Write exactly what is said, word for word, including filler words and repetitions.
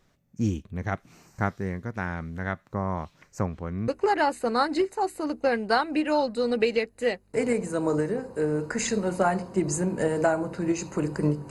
อีกนะครับครับแต่ยังก็ตามนะครับก็ส่งผล rastlanan cilt hastalıklarından biri olduğunu belirtti. El egzamaları kışın özellikle bizim dermatoloji poliklinikleri